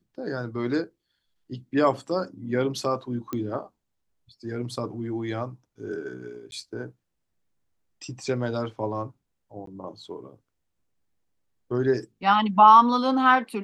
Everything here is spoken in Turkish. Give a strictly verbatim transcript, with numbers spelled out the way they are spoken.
Yani böyle ilk bir hafta yarım saat uykuyla, işte yarım saat uyu uyan, e, işte titremeler falan ondan sonra. Böyle Yani bağımlılığın her türlü